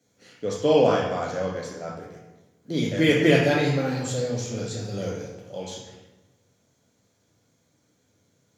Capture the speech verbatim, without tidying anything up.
Jos tolla ei pääse oikeasti läpi, niin... Niin, pidetään ihminen, jos ei ole sieltä löydetty. Olsi.